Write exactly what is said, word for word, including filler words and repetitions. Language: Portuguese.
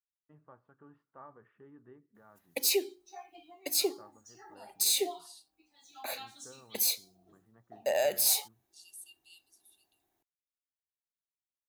Sim, fácil, só que eu estava cheio de gases. Achoo! Achoo! Estava repleto de gases. Então, assim, imagina aquele silêncio.